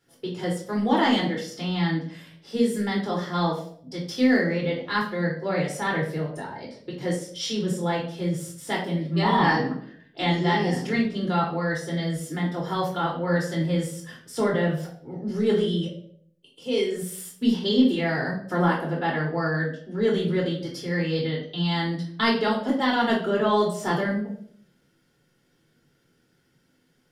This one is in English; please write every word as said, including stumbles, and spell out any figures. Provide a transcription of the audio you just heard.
because from what I understand, his mental health deteriorated after Gloria Satterfield died because she was like his second Yeah. mom, and that his Yeah. drinking got worse and his mental health got worse and his sort of really his behavior, for lack of a better word, really, really deteriorated, and I don't put that on a good old Southern